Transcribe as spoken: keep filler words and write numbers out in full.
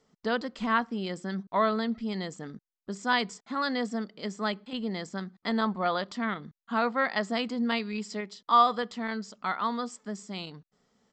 Dodecatheism or Olympianism. Besides, Hellenism is like paganism, an umbrella term. However, as I did my research, all the terms are almost the same.